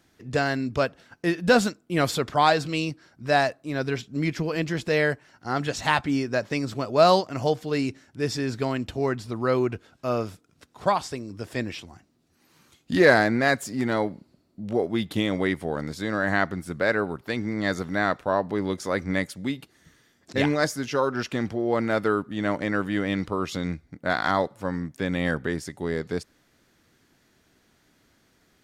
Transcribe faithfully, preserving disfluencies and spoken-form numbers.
done, but it doesn't, you know, surprise me that, you know, there's mutual interest there. I'm just happy that things went well, and hopefully this is going towards the road of crossing the finish line. Yeah, and that's, you know, what we can't wait for, and the sooner it happens, the better. We're thinking as of now, it probably looks like next week, yeah. unless the Chargers can pull another, you know, interview in person uh, out from thin air, basically, at this